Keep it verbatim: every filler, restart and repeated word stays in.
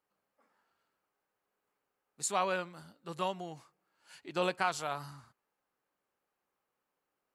Wysłałem do domu i do lekarza